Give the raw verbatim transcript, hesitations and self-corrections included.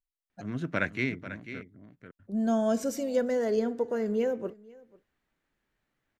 Pues no sé para qué, ¿no? Pero No, eso sí ya me daría un poco de miedo, por